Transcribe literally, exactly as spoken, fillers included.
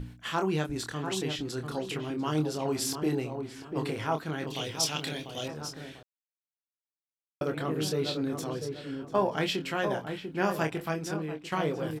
how do we have these conversations in culture? My mind is always spinning. Okay, how can I apply this? How can I apply this? Other conversation, it's always, oh, I should try that. Now if I could find somebody to try it with.